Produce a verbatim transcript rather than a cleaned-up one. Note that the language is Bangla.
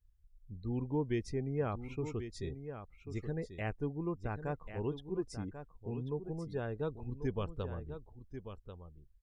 দুর্গ বেছে নিয়ে আফসোস হচ্ছে, যেখানে এতগুলো টাকা খরচ করেছি অন্য কোনো জায়গা ঘুরতে পারতাম আমি ঘুরতে পারতাম আমি